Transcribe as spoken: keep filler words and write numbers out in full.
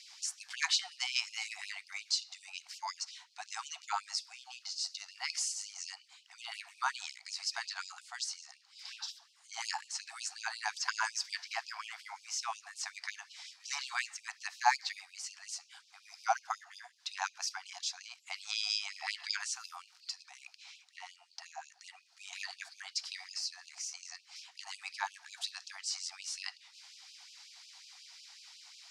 the production, they, they had agreed to doing it for us. But the only problem is we needed to do the next season, and we didn't have any money yet because we spent it all the first season. Yeah, so there was not enough time, so we had to get the money from what we sold, and so we kind of pleaded with, with the factory. We said, listen, we, we've got a partner to help us financially, and he had got us a loan to the bank, and uh, then we had enough money to carry us to the next season, and then we kind of, after the third season, we said,